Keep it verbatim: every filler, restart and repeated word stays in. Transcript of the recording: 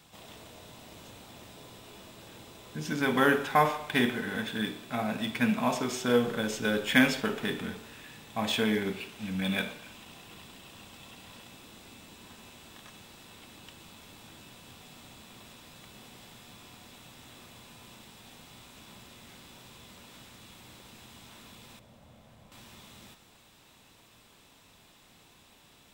This is a very tough paper. Actually, uh, it can also serve as a transfer paper. I'll show you in a minute.